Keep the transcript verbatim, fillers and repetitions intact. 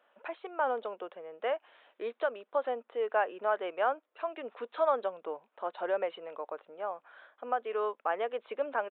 팔십만 원 정도 되는데 일 점 이 퍼센트가 인하되면 평균 구천 원 정도 더 저렴해지는 거거든요. 한마디로 만약에 지금 당